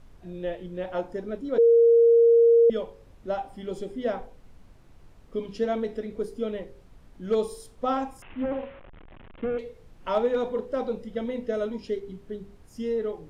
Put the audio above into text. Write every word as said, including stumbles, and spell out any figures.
in, in alternativa la filosofia comincerà a mettere in questione lo spazio che aveva portato anticamente alla luce il pensiero